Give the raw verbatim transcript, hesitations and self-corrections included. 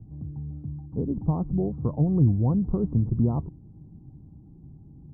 It is possible for only one person to be operating.